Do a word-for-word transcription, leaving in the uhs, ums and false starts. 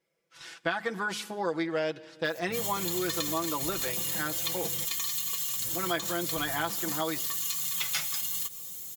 Back in verse four, we read that anyone who is among the living has hope. One of my friends, when I asked him how he's